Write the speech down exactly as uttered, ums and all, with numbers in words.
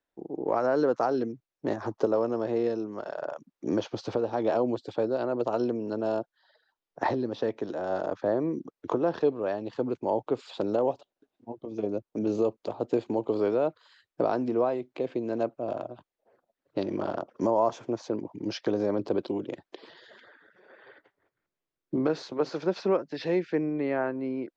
وعلى الأقل باتعلّم، يعني حتى لو أنا ما هي الم مش مستفادة حاجة أو مستفادة، أنا باتعلّم إن أنا أحِل مشاكل آآ فاهم، كلّها خبرة يعني خبرة مواقف عشان لو اتحطيت في موقف زي ده بالضبط، اتحطيت في موقف زي ده يبقى عندي الوعي الكافي إن أنا أبقى يعني ما ما أقعش في نفس الم المشكلة زي ما أنت بتقول يعني. بس، بس في نفس الوقت شايف إن يعني